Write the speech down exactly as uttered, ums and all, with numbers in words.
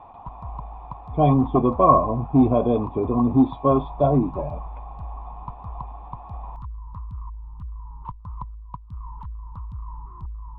came to the bar he had entered on his first day there.